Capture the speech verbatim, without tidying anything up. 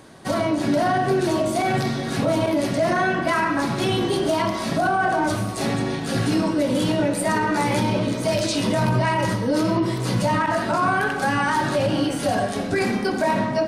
When love makes sense, when the drum got my thinking cap, roll on sense. If you could hear inside my head, you'd say she don't got a clue. She got a bona fide face, such a brick-a-brack.